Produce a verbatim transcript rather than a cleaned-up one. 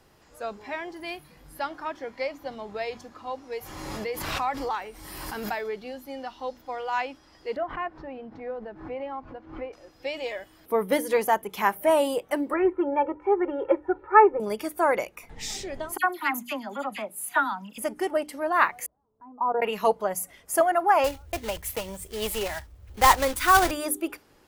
So apparently, Sun culture gives them a way to cope with this hard life, and by reducing the hope for life, they don't have to endure the feeling of the fa failure. For visitors at the cafe, embracing negativity is surprisingly cathartic. Sometimes being a little bit stung is a good way to relax. I'm already hopeless, so in a way, it makes things easier. That mentality is becoming